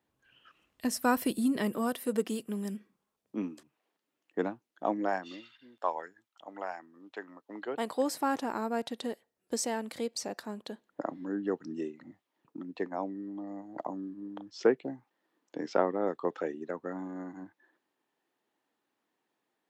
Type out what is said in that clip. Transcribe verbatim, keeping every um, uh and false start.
Es war für ihn ein Ort für Begegnungen. Ừm, thì đó, ông làm ấy, tội, ông làm chừng mà cũng chết. Mein Großvater arbeitete, bis er an Krebs erkrankte. Ông mới vô bệnh viện, mình chừng ông ông sick á, thì sau đó là cô Thị đâu có